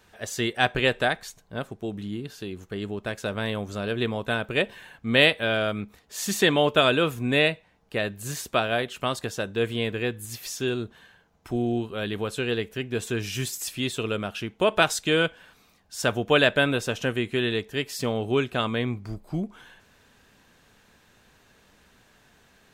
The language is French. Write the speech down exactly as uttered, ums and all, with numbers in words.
C'est après taxe, hein, faut pas oublier, c'est, vous payez vos taxes avant et on vous enlève les montants après. Mais euh, si ces montants-là venaient qu'à disparaître, je pense que ça deviendrait difficile pour euh, les voitures électriques de se justifier sur le marché. Pas parce que ça vaut pas la peine de s'acheter un véhicule électrique si on roule quand même beaucoup.